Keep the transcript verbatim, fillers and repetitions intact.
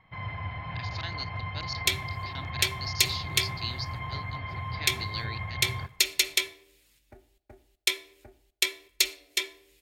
I find that the best way to combat this issue is to use the built-in vocabulary editor.